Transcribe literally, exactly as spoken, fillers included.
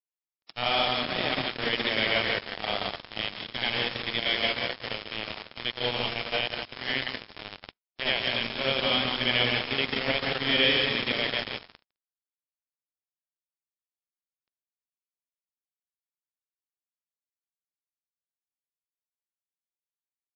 Uh, yeah, I'm just ready to get back out there. Uh, and it's kind of easy to get back out there. So, you know, it's been cool to have that experience. Yeah, and it's really fun. We've been able to take the rest for a few days and get back out there.